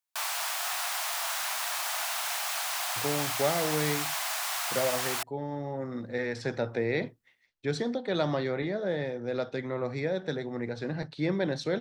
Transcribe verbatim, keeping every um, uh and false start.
Con Huawei, trabajé con eh, Z T E. Yo siento que la mayoría de, de la tecnología de telecomunicaciones aquí en Venezuela